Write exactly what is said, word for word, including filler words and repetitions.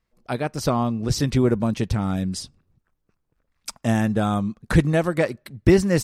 I got the song, listened to it a bunch of times, and um, could never get business